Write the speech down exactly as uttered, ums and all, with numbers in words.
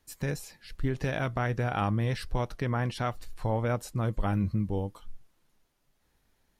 Als letztes spielte er bei der Armeesportgemeinschaft Vorwärts Neubrandenburg.